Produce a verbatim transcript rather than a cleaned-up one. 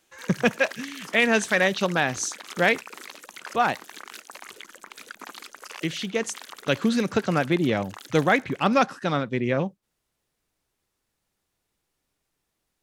and has financial mess, right? But if she gets, like, who's going to click on that video? The right people. I'm not clicking on that video.